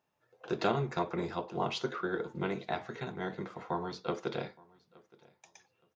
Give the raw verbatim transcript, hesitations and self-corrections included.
The Dunham Company helped launch the career of many African American performers of the day.